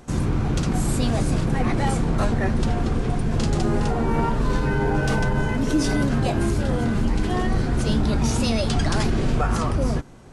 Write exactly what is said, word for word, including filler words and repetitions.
Same at same time. Okay. Because you get same, so you get the same that you got. Wow. It's cool.